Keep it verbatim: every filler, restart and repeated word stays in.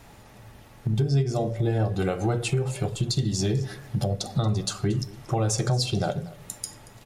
Deux exemplaires de la voiture furent utilisés, dont un détruit, pour la séquence finale.